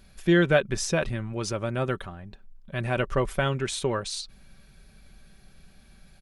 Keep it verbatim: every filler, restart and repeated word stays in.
Fear that beset him was of another kind, and had a profounder source.